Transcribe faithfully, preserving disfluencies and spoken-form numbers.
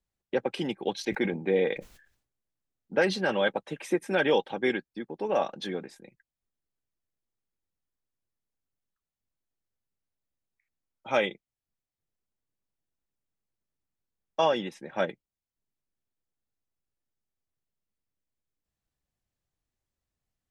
やっぱ筋肉落ちてくるんで、大事なのはやっぱ適切な量を食べるっていうことが重要ですね。はい。ああ、いいですね。はい。